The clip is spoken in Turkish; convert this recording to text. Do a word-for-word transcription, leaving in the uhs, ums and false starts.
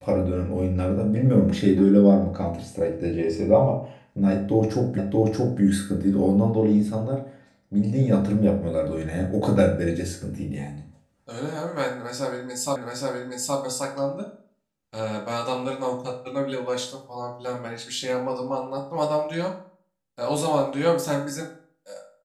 para dönen oyunlarda. Bilmiyorum şeyde öyle var mı Counter Strike'da C S'de ama Knight'da o çok Knight'da o çok büyük sıkıntıydı. Ondan dolayı insanlar bildiğin yatırım yapmıyorlardı oyuna. Yani o kadar derece sıkıntıydı yani. Öyle abi, ben mesela benim hesap mesela benim hesap yasaklandı. Ee, ben adamların avukatlarına bile ulaştım falan filan, ben hiçbir şey yapmadığımı anlattım. Adam diyor, "E, o zaman diyor sen bizim